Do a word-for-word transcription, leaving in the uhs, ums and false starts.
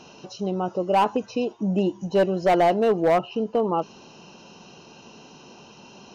cinematografici di Gerusalemme, Washington, Mar-